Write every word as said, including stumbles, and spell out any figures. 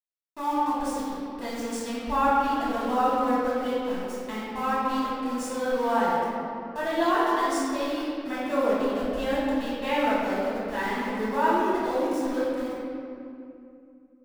Song consisting partly of the loud vertebrates and partly of tinsel royalty, but a large and steady majority appear to be favorable to the plan to revive the old civil